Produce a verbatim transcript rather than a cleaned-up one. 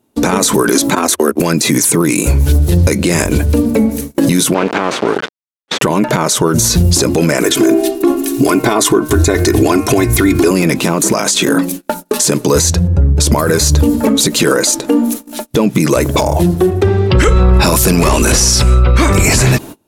Password is password one two three. Again, use one password. Strong passwords, simple management. one Password protected one point three billion accounts last year. Simplest, smartest, securest. Don't be like Paul. Health and wellness, isn't it?